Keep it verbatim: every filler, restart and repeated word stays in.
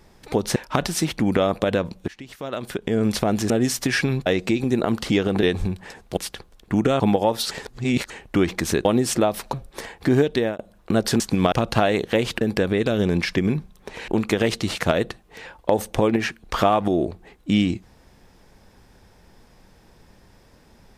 Prozent hatte sich Duda bei der Stichwahl am vierundzwanzigsten journalistischen gegen den amtierenden Duda Komorowski durchgesetzt. Bronislaw gehört der Nationalistenpartei Recht der Wählerinnenstimmen und Gerechtigkeit, auf Polnisch Prawo i